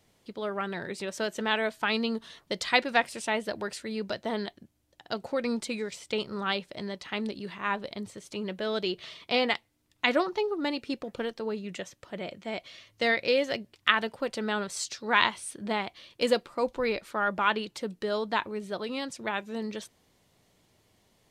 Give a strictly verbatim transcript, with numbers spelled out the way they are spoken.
people are runners, you know, so it's a matter of finding the type of exercise that works for you, but then according to your state in life and the time that you have and sustainability. And I don't think many people put it the way you just put it, that there is an adequate amount of stress that is appropriate for our body to build that resilience rather than just